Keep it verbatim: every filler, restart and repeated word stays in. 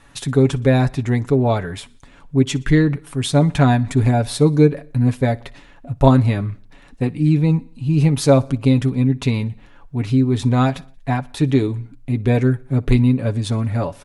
to go to Bath to drink the waters, which appeared for some time to have so good an effect upon him that even he himself began to entertain, what he was not apt to do, a better opinion of his own health.